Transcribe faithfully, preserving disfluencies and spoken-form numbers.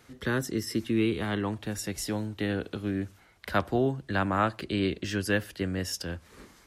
Cette place est située à l'intersection des rues Cappeau, Lamarque et Joseph-de-Maistre.